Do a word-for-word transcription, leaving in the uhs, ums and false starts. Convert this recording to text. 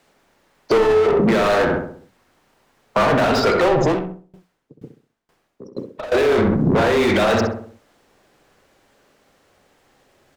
तो यार हाँ डांस करता हूँ फुल। अरे भाई डांस